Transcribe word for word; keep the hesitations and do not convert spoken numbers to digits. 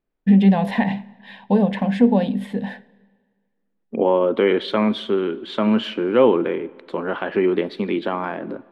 就是这道菜，我有尝试过一次。我对生吃生食肉类总是还是有点心理障碍的。